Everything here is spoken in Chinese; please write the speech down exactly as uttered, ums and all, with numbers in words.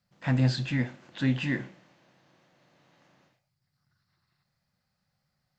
看电视剧、追剧。